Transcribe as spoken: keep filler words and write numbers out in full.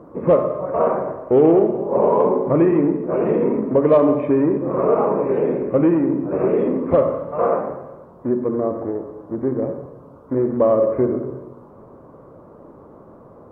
ओम हलीम बगलामुखी हलीम फट। ये पन्ना आपको मिलेगा। एक बार फिर